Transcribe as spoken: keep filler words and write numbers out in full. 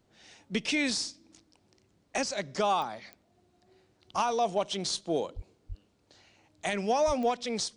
Because as a guy, I love watching sport. And while I'm watching sport,